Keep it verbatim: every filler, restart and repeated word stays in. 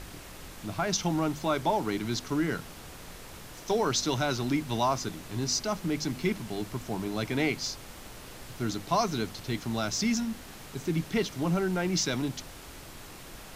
and the highest home run fly ball rate of his career. Thor still has elite velocity, and his stuff makes him capable of performing like an ace. If there's a positive to take from last season, it's that he pitched one hundred ninety-seven and